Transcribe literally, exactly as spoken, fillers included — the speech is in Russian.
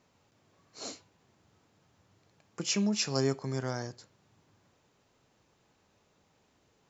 почему человек умирает